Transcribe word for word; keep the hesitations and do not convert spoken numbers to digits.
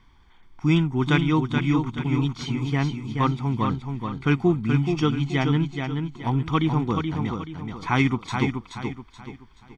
부인 로자리오 무리오 부통령이 지휘한 이번 선거는 결코 민주적이지 않는 엉터리 선거였다며 자유롭지도